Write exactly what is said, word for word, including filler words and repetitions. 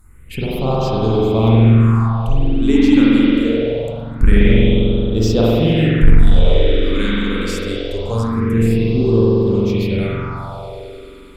Ce la faccio, devo fare. Tu leggi la Bibbia, prego, e se a fine preghiera avrai ancora l'istinto, cosa che ti assicuro che non ci sarà,